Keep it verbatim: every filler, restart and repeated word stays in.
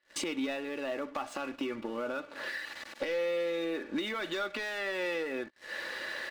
sería el verdadero pasar tiempo, ¿verdad? Eh, digo yo que